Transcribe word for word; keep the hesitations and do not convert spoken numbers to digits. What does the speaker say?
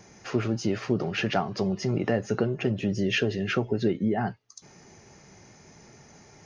副书记、副董事长、总经理戴自根证据及涉嫌受贿罪一案。